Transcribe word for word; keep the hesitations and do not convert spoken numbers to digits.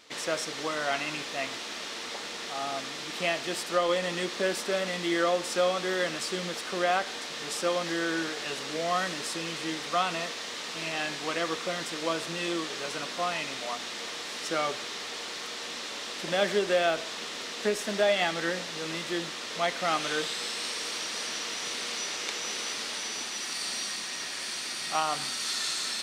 excessive wear on anything. Um, you can't just throw in a new piston into your old cylinder and assume it's correct. The cylinder is worn as soon as you run it, and whatever clearance it was new, it doesn't apply anymore. So to measure the piston diameter, you'll need your micrometer. Um,